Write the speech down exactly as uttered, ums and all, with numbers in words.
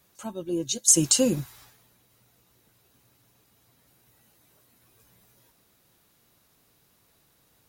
Probably a gypsy too.